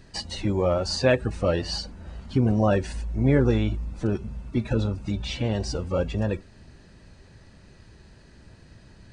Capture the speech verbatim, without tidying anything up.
to uh, sacrifice human life merely for because of the chance of uh, genetic